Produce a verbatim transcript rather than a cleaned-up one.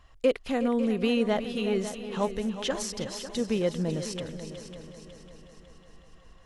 It can only be that he is helping justice to be administered.